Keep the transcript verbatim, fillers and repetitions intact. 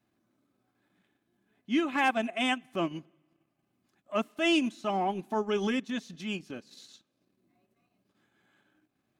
You have an anthem, a theme song for religious Jesus.